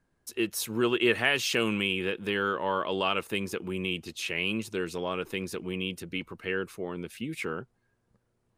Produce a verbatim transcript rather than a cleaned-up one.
it's really, it has shown me that there are a lot of things that we need to change. There's a lot of things that we need to be prepared for in the future.